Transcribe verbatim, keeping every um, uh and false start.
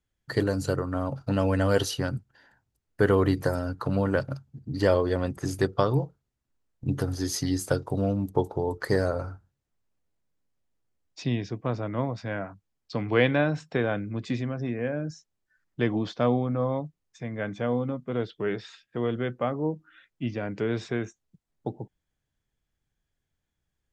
que lanzar una, una buena versión, pero ahorita como la ya obviamente es de pago, entonces sí está como un poco quedada. Sí, eso pasa, ¿no? O sea, son buenas, te dan muchísimas ideas, le gusta a uno, se engancha a uno, pero después se vuelve pago y ya entonces es poco